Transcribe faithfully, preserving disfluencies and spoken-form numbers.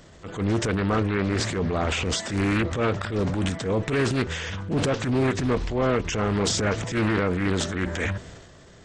Nakon jutarnje magle i niske oblačnosti, ipak budite oprezni, u takvim uvjetima pojačano se aktivira virus gripe.